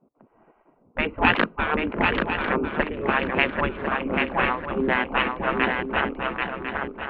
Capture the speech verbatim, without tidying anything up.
Beth